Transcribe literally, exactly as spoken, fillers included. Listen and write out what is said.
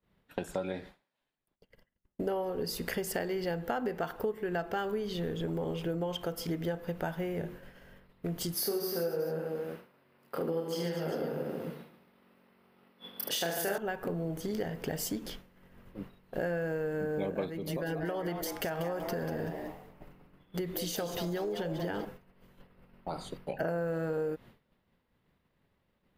Sucré salé. Non, le sucré salé, j'aime pas, mais par contre, le lapin, oui, je, je, mange, je le mange quand il est bien préparé. Une petite sauce, euh, comment dire, euh, chasseur, là, comme on dit, la classique. Euh, avec du vin blanc, des petites carottes, euh, des petits champignons, j'aime bien. Ah, super. Euh,